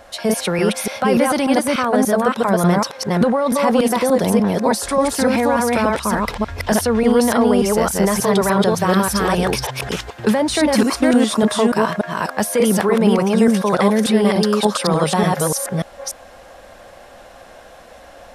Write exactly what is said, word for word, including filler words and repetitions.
history by visiting the palace of the Parliament, the world's heaviest building, or stroll through Herostra Park, a serene oasis nestled around a vast lake. Venture to Cluj-Napoca, a city brimming with youthful energy and cultural events.